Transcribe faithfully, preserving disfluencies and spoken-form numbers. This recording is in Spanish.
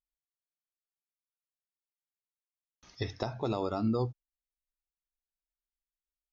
Estás colaborando